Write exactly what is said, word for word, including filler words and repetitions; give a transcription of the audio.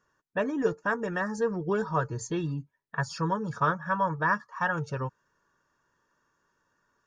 ولی لطفاً به محض وقوع حادثه‌ای از شما میخوایم همان وقت هر آنچه رو